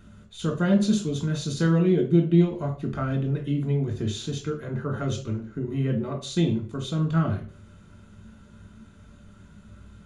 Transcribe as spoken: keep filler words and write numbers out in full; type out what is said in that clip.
Sir Francis was necessarily a good deal occupied in the evening with his sister and her husband, whom he had not seen for some time.